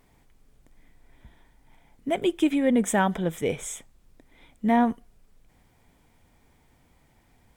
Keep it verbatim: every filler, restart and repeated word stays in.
Let me give you an example of this. Now,